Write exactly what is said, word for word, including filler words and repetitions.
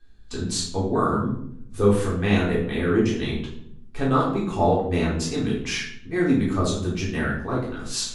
Since a worm, though from man it may originate, cannot be called man's image merely because of the generic likeness.